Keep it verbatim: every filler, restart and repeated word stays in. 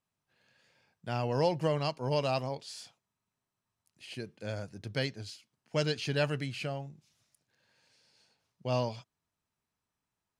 Now, we're all grown up, we're all adults. Should uh, the debate is whether it should ever be shown. Well,